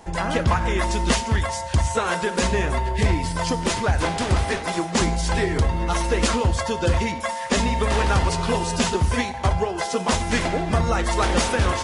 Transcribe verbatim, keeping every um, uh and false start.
Kept my ear to the streets, signed Eminem. He's triple platinum, doing fifty a week. Still, I stay close to the heat. And even when I was close to defeat, I rose to my feet. My life's like a sound.